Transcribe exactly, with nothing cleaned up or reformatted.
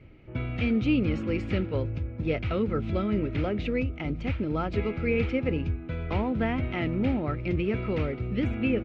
Ingeniously simple, yet overflowing with luxury and technological creativity. All that and more in the Accord. This vehicle